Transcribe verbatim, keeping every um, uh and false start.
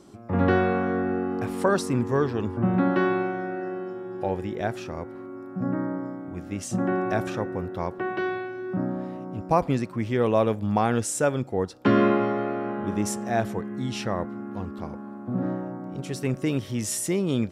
a first inversion of the F sharp with this F sharp on top. In pop music, we hear a lot of minor seven chords with this F or E sharp on top. Interesting thing, he's singing